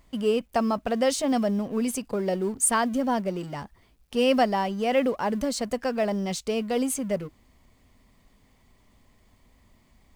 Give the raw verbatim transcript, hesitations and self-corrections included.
ಗೆ ತಮ್ಮ ಪ್ರದರ್ಶನವನ್ನು ಉಳಿಸಿಕೊಳ್ಳಲು ಸಾಧ್ಯವಾಗಲಿಲ್ಲ, ಕೇವಲ ಎರಡು ಅರ್ಧಶತಕಗಳನ್ನಷ್ಟೇ ಗಳಿಸಿದರು.